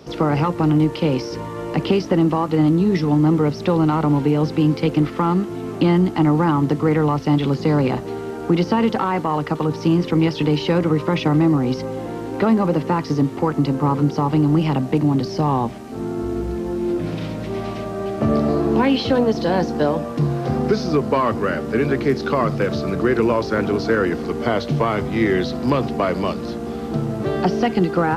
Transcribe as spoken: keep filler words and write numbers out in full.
For help on a new case. A case that involved an unusual number of stolen automobiles being taken from, in, and around the greater Los Angeles area. We decided to eyeball a couple of scenes from yesterday's show to refresh our memories. Going over the facts is important in problem solving, and we had a big one to solve. Why are you showing this to us, Bill? This is a bar graph that indicates car thefts in the greater Los Angeles area for the past five years, month by month. A second graph